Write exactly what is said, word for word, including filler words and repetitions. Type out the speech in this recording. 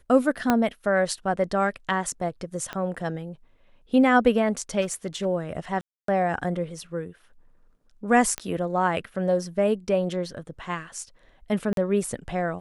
Overcome at first by the dark aspect of this homecoming, he now began to taste the joy of having Clara under his roof, rescued alike from those vague dangers of the past and from the recent peril.